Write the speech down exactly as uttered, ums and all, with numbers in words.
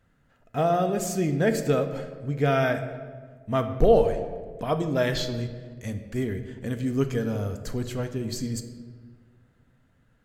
Uh, let's see. Next up, we got my boy, Bobby Lashley and Theory. And if you look at uh, Twitch right there, you see these